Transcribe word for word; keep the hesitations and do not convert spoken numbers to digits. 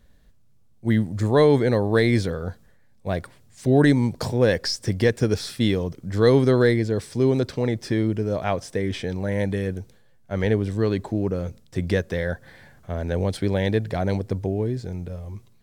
We drove in a Razor, like forty clicks to get to this field, drove the Razor, flew in the twenty-two to the outstation, landed. I mean, it was really cool to to get there. Uh, and then once we landed, got in with the boys, and um,